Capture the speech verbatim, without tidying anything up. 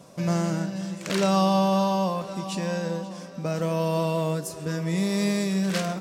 من الهی که برات بمیرم.